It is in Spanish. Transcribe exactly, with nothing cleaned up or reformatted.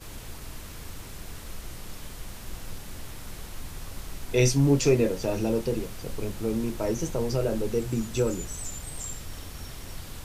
Es mucho dinero, o sea, es la lotería. O sea, por ejemplo, en mi país estamos hablando de billones.